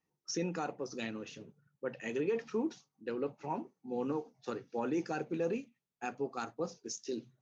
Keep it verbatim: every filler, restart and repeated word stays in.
Syncarpus gynoecium. But aggregate fruits develop from mono, sorry, polycarpillary Apocarpus pistil.